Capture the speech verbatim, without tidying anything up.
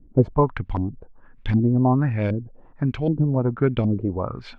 I spoke to Pont, patting him on the head, and told him what a good dog he was.